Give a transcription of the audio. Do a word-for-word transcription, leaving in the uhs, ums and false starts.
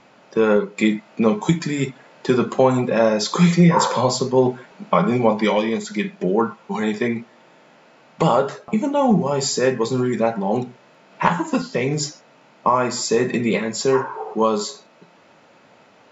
to get you know quickly to the point as quickly as possible. I didn't want the audience to get bored or anything. But even though what I said wasn't really that long, half of the things I said in the answer was